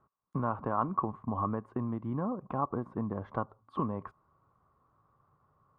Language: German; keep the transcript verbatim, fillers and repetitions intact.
Nach der Ankunft Mohammeds in Medina gab es in der Stadt zunächst